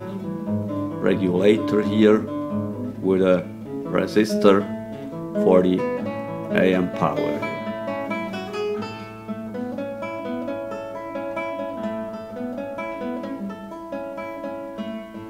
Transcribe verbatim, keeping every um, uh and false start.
regulator here with a resistor for the A M power.